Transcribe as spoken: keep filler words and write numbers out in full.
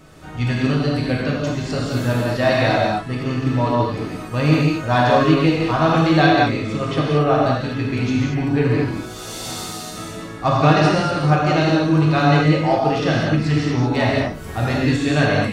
जिन्हें तुरंत निकटतम चिकित्सा सुविधा में ले जाया गया, लेकिन उनकी मौत हो गई। वहीं राजौरी के थाना मंडी इलाके में सुरक्षा बलों और आतंकियों के बीच भी मुठभेड़ हुई। अफगानिस्तान से भारतीय नागरिकों को निकालने के लिए ऑपरेशन फिर से शुरू हो गया है। अमेरिकी सेना ने